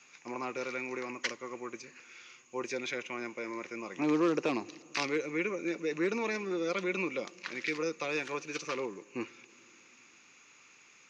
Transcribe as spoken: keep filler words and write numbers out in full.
നമ്മുടെ നാട്ടുകാരെല്ലാം കൂടി വന്ന് പടക്കമൊക്കെ പൊട്ടിച്ച് ഓടിച്ചതിന് ശേഷമാണ് ഞാൻ പയ്യമ്പലത്തിൽ നിന്ന് ഇറങ്ങി. വീട് എടുത്താണോ? ആ വീട് വീടെന്ന് പറയാൻ വേറെ വീടൊന്നുമില്ല. എനിക്ക് ഇവിടെ താഴെ ഞങ്ങൾക്ക് വെച്ചിട്ട് സ്ഥലമേ ഉള്ളൂ.